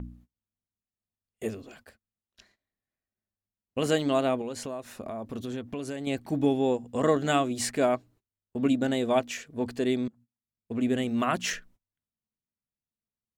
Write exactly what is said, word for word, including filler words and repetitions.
Je to tak. Plzeň Mladá Boleslav, a protože Plzeň je Kubovo rodná výska, oblíbený vač, o kterým oblíbený mač,